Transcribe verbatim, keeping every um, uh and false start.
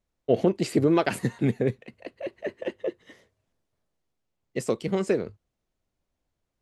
もう本当にセブン任せなんだよね。え、そう、基本セブン。